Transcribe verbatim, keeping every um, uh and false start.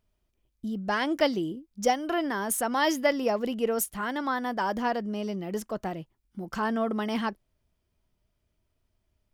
ಈ ಬ್ಯಾಂಕಲ್ಲಿ ಜನ್ರನ್ನ ಸಮಾಜ್ದಲ್ಲಿ ಅವ್ರಿಗಿರೋ ಸ್ಥಾನಮಾನದ್ ಆಧಾರದ್ಮೇಲೆ ನಡೆಸ್ಕೊತಾರೆ, ಮುಖ ನೋಡ್ ಮಣೆ ಹಾಕ್ತಾರೆ.